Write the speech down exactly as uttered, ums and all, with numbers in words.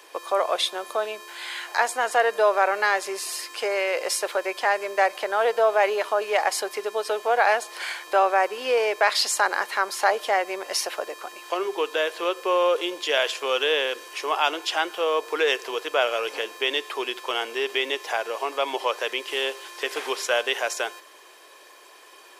با کار آشنا کنیم. از نظر داوران عزیز که استفاده کردیم، در کنار داوری های اساتید بزرگوار از داوری بخش صنعت هم سعی کردیم استفاده کنیم. خانم گل، در ارتباط با این جشنواره شما الان چند تا پل ارتباطی برقرار کردید بین تولید کننده، بین طراحان و مخاطبین که طیف گسترده هستن؟